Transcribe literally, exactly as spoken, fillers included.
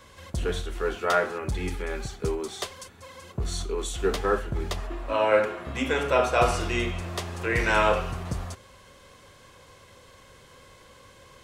Especially the first drive on defense, it was, it was, it was scripted perfectly. Our defense stops South Sadiq, three and out.